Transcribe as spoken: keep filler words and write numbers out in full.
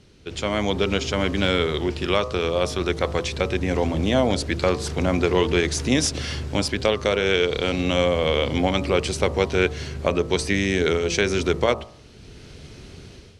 Cea mai modernă și cea mai bine utilată astfel de capacitate din România, un spital, spuneam, de rol doi extins, un spital care în, în momentul acesta poate adăposti șaizeci de paturi.